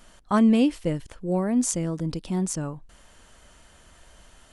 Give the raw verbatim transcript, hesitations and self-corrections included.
On May fifth, Warren sailed into Canso.